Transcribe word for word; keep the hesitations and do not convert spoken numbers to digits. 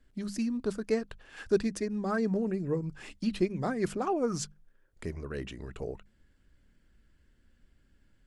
You seem to forget that it's in my morning room, eating my flowers," came the raging retort.